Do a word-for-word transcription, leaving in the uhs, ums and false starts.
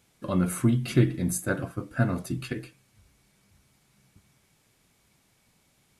On a free kick instead of a penalty kick.